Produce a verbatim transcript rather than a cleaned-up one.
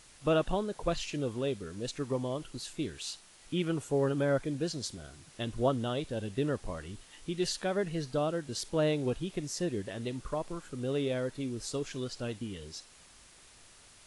But upon the question of labor, Mister Grammont was fierce, even for an American businessman, and one night at a dinner party he discovered his daughter displaying what he considered an improper familiarity with socialist ideas.